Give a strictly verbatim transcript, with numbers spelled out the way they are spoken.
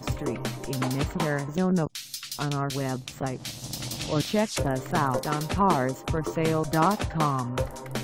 Street in Nissen, Arizona, on our website, or check us out on cars for sale dot com.